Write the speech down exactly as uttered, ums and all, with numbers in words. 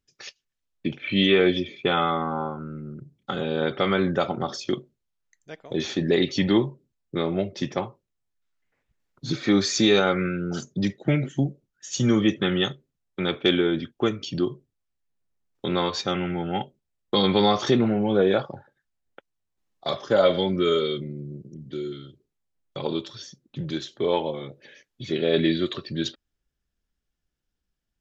Et puis, euh, j'ai fait un, euh, pas mal d'arts martiaux. D'accord. J'ai fait de l'aïkido dans mon petit temps. J'ai fait aussi euh, du kung-fu sino-vietnamien, qu'on appelle euh, du Kwan Kido, pendant aussi un long moment. Pendant pendant un très long moment d'ailleurs. Après, avant de, de faire d'autres types de sports, euh, je dirais les autres types de sports